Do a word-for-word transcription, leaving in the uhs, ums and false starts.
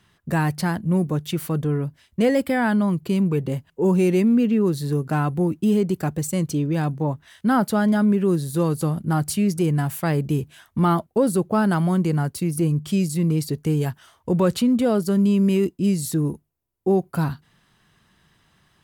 ga-acha n'ụbọchị fọdụrụ. N'elekere anọ nke mgbede, ohere mmiri ozuzo ga-abụ ihe dịka pasentị iri abụọ, na-atụ anya mmiri ozuzo ọzọ na Tuesday na Friday, ma ozokwa na Monday na Tuesday nke izu na-esote ya. Ụbọchị ndị ọzọ n'ime izu ụka